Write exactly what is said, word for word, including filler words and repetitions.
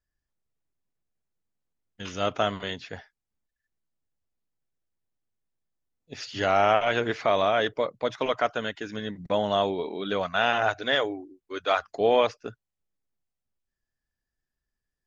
Exatamente. Já, já ouvi falar. Aí po- pode colocar também aqueles meninos bons lá, o, o Leonardo, né? O, o Eduardo Costa.